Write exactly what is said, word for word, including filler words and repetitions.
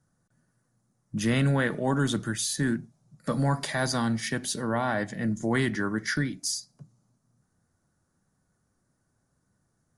Janeway orders a pursuit, but more Kazon ships arrive and Voyager retreats.